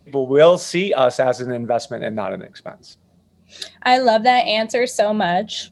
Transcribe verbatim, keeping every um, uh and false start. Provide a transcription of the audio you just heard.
People will see us as an investment and not an expense. I love that answer so much.